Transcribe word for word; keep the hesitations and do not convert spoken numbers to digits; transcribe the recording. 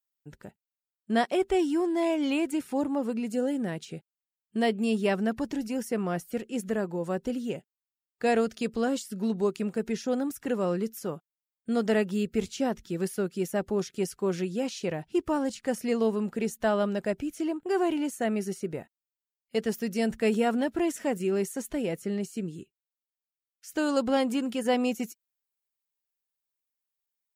На этой юная леди форма выглядела иначе. Над ней явно потрудился мастер из дорогого ателье. Короткий плащ с глубоким капюшоном скрывал лицо. Но дорогие перчатки, высокие сапожки с кожи ящера и палочка с лиловым кристаллом-накопителем говорили сами за себя. Эта студентка явно происходила из состоятельной семьи. Стоило блондинке заметить